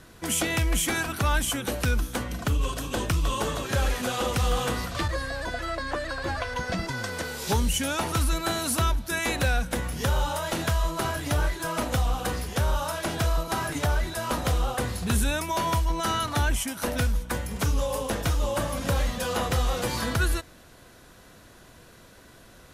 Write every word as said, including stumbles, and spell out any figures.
Şimşir kaşıktır. Dulo dulo dulo yaylalar. Komşu kızını zapt eyle. Yaylalar yaylalar. Yaylalar yaylalar. Bizim oğlan aşıktır.